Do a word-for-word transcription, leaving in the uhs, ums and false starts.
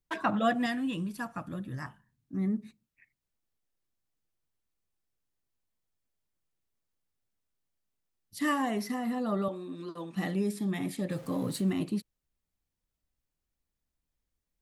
ชอบขับรถนะน้องหญิงไม่ชอบขับรถอยู่ละงั้นใช่ใช่ถ้าเราลงลงปารีสใช่ไหมเชอร์โดโกใช่ไหมที่